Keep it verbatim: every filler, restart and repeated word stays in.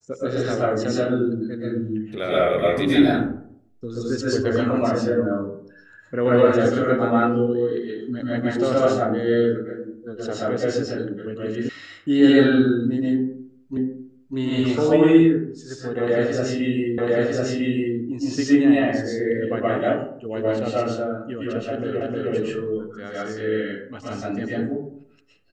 Entonces establecer el, el, claro, la rutina. Entonces después de cómo hacerlo. Pero bueno, ya estoy retomando, eh, me, me gustó saber esas veces el, y el, mi, mi, mi hobby, si se podría decir así, así insignia es eh, bailar. Yo bailo salsa y bachata desde hace bastante tiempo.